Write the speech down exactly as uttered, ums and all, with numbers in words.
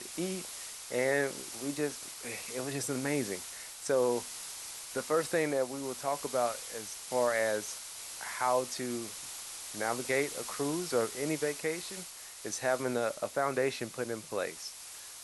to eat, and we just, it was just amazing. So the first thing that we will talk about as far as how to navigate a cruise or any vacation is having a, a foundation put in place.